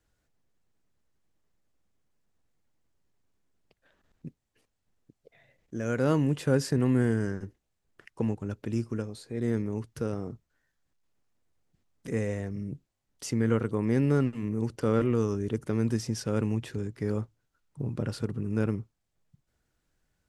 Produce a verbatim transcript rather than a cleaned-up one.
La verdad, muchas veces no me, como con las películas o series, me gusta, em, si me lo recomiendan, me gusta verlo directamente sin saber mucho de qué va, como para sorprenderme.